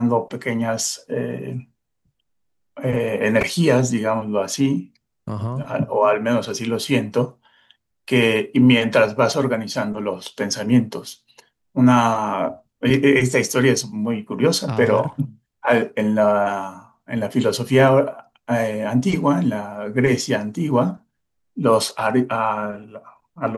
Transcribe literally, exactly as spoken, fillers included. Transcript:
pequeñas eh, eh, energías, digámoslo así, Ajá. o al menos así lo siento, que y mientras vas organizando los pensamientos. Una, e- e- esta historia es muy curiosa, A ver. pero al- en la, en la filosofía eh, antigua, en la Grecia antigua, los, ari- a, a